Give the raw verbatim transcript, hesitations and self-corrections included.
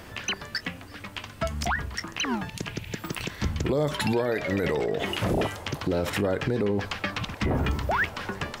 Left, right, middle. Left, right, middle.